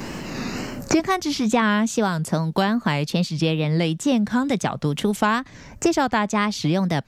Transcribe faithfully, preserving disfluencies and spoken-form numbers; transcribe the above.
健康知识家希望从关怀全世界人类健康的角度出发，介绍大家实用的